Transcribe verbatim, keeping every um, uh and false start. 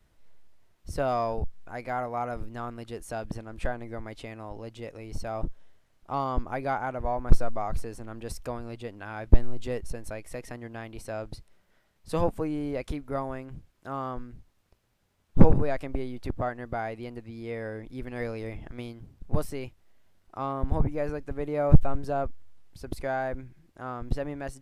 So I got a lot of non-legit subs, and I'm trying to grow my channel legitly. So um, I got out of all my sub boxes, and I'm just going legit now. I've been legit since like six hundred ninety subs. So hopefully I keep growing. Um, hopefully I can be a YouTube partner by the end of the year, or even earlier. I mean, we'll see. Um, hope you guys like the video. Thumbs up, subscribe, um, send me a message.